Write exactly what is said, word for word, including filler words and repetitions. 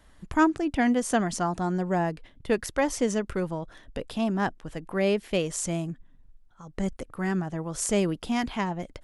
promptly turned a somersault on the rug to express his approval, but came up with a grave face, saying, "I'll bet that grandmother will say we can't have it.